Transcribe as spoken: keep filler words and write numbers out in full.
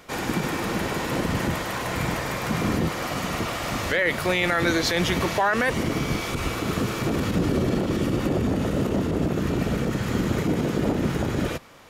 Very clean under this engine compartment.